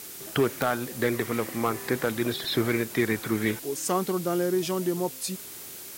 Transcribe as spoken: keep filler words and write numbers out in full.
total d'un développement total d'une souveraineté retrouvée. Au centre, dans les régions de Mopti,